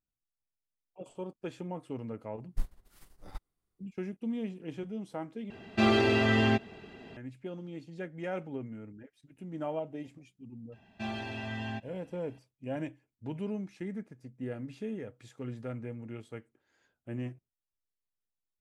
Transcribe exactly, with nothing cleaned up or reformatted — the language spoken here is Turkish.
Sonra taşınmak zorunda kaldım. Çocukluğumu yaşadığım semte yani hiçbir anımı yaşayacak bir yer bulamıyorum. Hepsi, bütün binalar değişmiş durumda. Evet, evet. Yani bu durum şeyi de tetikleyen bir şey ya, psikolojiden dem vuruyorsak. Hani